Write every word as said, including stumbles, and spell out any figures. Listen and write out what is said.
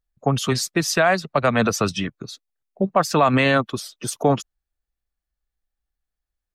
condições especiais do pagamento dessas dívidas, com parcelamentos, descontos